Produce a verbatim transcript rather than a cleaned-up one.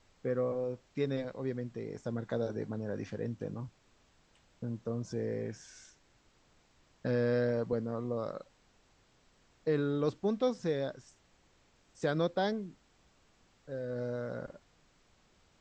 pero tiene, obviamente, está marcada de manera diferente, ¿no? Entonces, eh, bueno, lo- el- los puntos se, se anotan, eh,